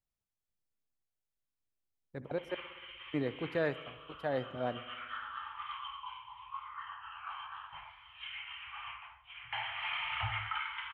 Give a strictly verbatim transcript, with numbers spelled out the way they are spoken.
¿Te parece? Mire, escucha esta, escucha esta, dale.